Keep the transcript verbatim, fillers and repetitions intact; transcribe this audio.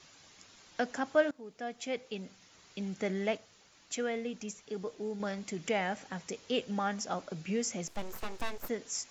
A couple who tortured an intellectually disabled woman to death after eight months of abuse has been sentenced